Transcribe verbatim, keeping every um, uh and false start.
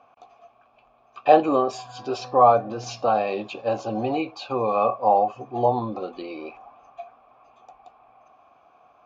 Analysts describe this stage as a mini-tour of Lombardy.